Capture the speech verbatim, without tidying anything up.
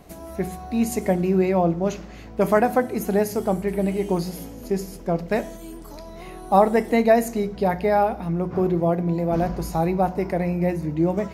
Fifty second ही हुए almost, तो फटाफट इस रेस को कंप्लीट करने की कोशिश करते हैं और देखते हैं गाइस कि क्या क्या हम लोग को रिवॉर्ड मिलने वाला है। तो सारी बातें करेंगे गाइस वीडियो में।